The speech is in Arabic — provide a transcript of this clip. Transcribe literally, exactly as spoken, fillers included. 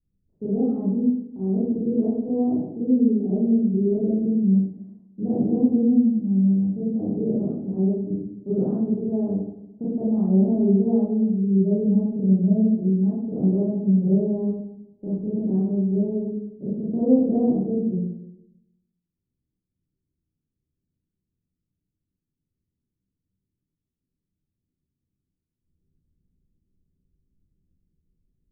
السباحة دي حاجات كتير وحشة في العلم الزيادة في إن لأ الواحد لازم، يعني أنا شايفة يقرأ في حياته ويبقى عنده كده خطة معينة وإزاي عايز يبين نفسه للناس ولنفسه أولًا في المراية، شخصيتك عاملة إزاي، التصور ده أساسي.